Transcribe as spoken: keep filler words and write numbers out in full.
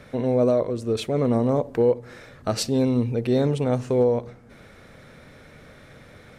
I don't know whether it was the swimming or not, but I seen the games and I thought,